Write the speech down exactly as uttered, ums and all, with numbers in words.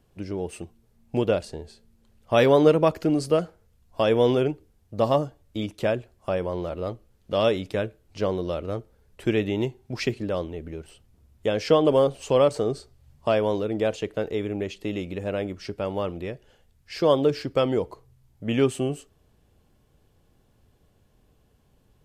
ducu olsun mu derseniz. Hayvanlara baktığınızda hayvanların daha ilkel hayvanlardan, daha ilkel canlılardan türediğini bu şekilde anlayabiliyoruz. Yani şu anda bana sorarsanız hayvanların gerçekten evrimleştiği ile ilgili herhangi bir şüphem var mı diye. Şu anda şüphem yok. Biliyorsunuz